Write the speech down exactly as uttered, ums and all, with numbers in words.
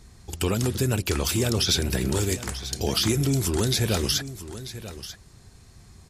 Doctorándote en arqueología a los sesenta y nueve o siendo influencer a los...